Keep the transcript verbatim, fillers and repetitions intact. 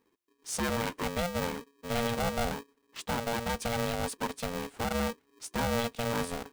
Самое обидное для него было, что обладателем его спортивной формы стал некий Мазур.